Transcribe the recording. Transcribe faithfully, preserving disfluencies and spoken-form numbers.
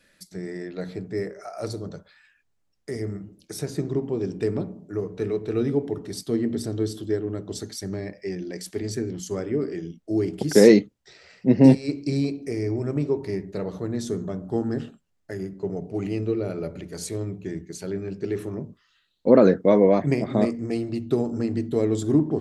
Este, la gente, haz de cuenta, eh, se hace un grupo del tema, lo, te, lo, te lo digo porque estoy empezando a estudiar una cosa que se llama eh, la experiencia del usuario, el U X. Ok. Uh-huh. Y, y eh, un amigo que trabajó en eso en Vancomer, eh, como puliendo la, la aplicación que, que sale en el teléfono, Órale, va, va, va. Me, me, me invitó, me invitó a los grupos.